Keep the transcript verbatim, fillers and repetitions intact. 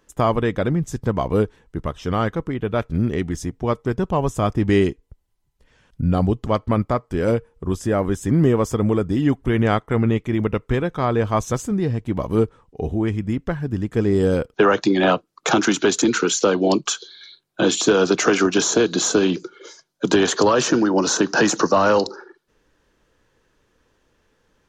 ස්ථාවරය ගනිමින් සිටින බව විපක්ෂනායක පීටර් ඩටන් ඒ බී සී පුවත් වෙත පවසා තිබේ. නමුත් වත්මන් තත්ත්වය රුසියාව විසින් මේ වසර මුලදී යුක්‍රේනය ආක්‍රමණය කිරීමට පෙර කාලය හා සැසඳිය හැකි බව ඔහු එහිදී පැහැදිලි කළේය. They're acting in our country's best interest. They want, as uh, the Treasurer just said, to see a de-escalation. We want to see peace prevail.